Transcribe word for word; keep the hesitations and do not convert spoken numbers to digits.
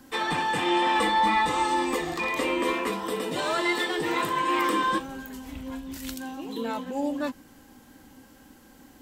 Nabunga